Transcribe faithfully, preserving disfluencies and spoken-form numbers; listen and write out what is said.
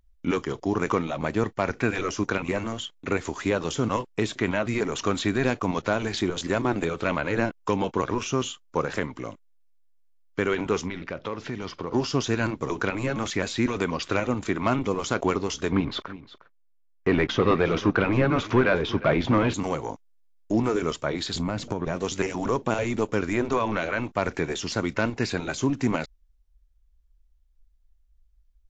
Lo que ocurre con la mayor parte de los ucranianos, refugiados o no, es que nadie los considera como tales y los llaman de otra manera, como prorrusos, por ejemplo. Pero en dos mil catorce los prorrusos eran proucranianos y así lo demostraron firmando los acuerdos de Minsk. El éxodo de los ucranianos fuera de su país no es nuevo. Uno de los países más poblados de Europa ha ido perdiendo a una gran parte de sus habitantes en las últimas